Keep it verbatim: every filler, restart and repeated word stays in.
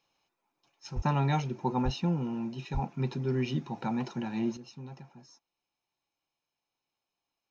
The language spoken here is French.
Certains langages de programmation ont différentes méthodologies pour permettre la réalisation d'interfaces.